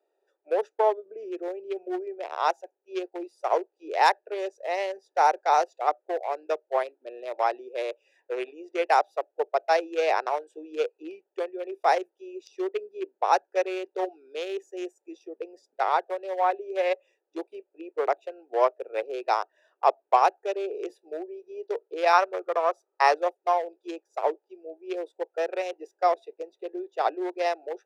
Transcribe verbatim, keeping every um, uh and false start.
Most probably heroine ये movie में आ सकती है कोई साउथ की एक्ट्रेस एंड स्टार कास्ट आपको ऑन द पॉइंट मिलने वाली है। रिलीज डेट आप सबको पता ही है, अनाउंस हुई है ईद ट्वेंटी ट्वेंटी फाइव की। शूटिंग की बात करें तो मई से इसकी शूटिंग स्टार्ट होने वाली है, जो कि प्री प्रोडक्शन वर्क रहेगा। अब बात करें इस मूवी की तो A R Murugadoss as of now उनकी एक साउथ की मूवी है उसको कर रहे हैं, जिसका सेकंड शेड्यूल चालू हो गया है। मोस्ट